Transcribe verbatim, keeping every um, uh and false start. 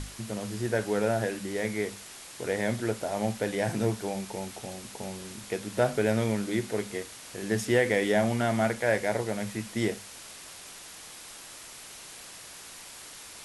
No sé si te acuerdas el día que, por ejemplo, estábamos peleando con, con, con, con, que tú estabas peleando con Luis porque él decía que había una marca de carro que no existía.